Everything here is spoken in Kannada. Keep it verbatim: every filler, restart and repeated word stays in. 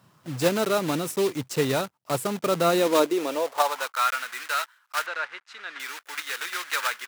ಜನರ ಮನಸೋ ಇಚ್ಛೆಯ ಅಸಂಪ್ರದಾಯವಾದಿ ಮನೋಭಾವದ ಕಾರಣದಿಂದ ಅದರ ಹೆಚ್ಚಿನ ನೀರು ಕುಡಿಯಲು ಯೋಗ್ಯವಾಗಿತ್ತು.